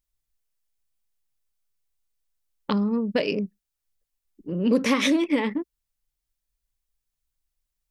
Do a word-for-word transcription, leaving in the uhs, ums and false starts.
Ờ, vậy một tháng ấy hả?